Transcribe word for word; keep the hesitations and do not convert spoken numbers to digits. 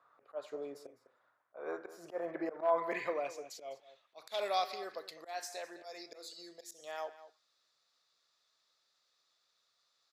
press release. And, uh, this is getting to be a long video lesson, so I'll cut it off here, but congrats to everybody, those of you missing out.